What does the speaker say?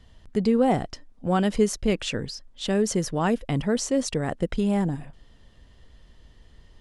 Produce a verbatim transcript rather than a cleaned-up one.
The duet, one of his pictures, shows his wife and her sister at the piano.